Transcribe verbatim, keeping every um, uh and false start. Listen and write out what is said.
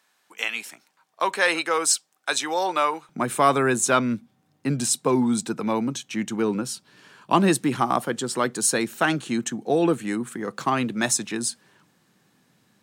Anything. Okay, he goes, as you all know, my father is, um, indisposed at the moment due to illness. On his behalf, I'd just like to say thank you to all of you for your kind messages